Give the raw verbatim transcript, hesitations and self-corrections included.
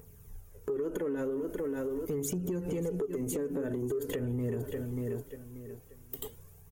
Por otro lado, por otro lado, el sitio tiene potencial para la industria minera.